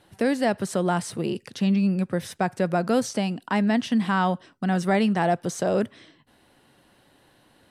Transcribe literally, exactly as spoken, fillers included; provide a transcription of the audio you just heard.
Thursday episode last week, Changing Your Perspective About Ghosting, I mentioned how when I was writing that episode,